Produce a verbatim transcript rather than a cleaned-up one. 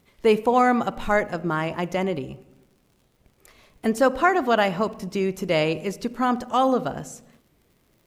They form a part of my identity. And so part of what I hope to do today is to prompt all of us